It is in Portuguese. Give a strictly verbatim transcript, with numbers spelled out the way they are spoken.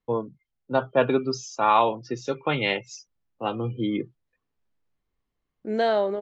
pô, na Pedra do Sal, não sei se você conhece, lá no Rio. Não, não